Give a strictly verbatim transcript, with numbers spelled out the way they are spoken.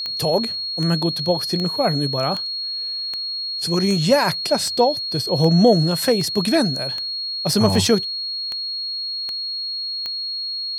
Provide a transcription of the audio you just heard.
tag, om man går tillbaka till mig själv nu bara, så var det ju en jäkla status att ha många Facebook-vänner. Alltså man ja. försökte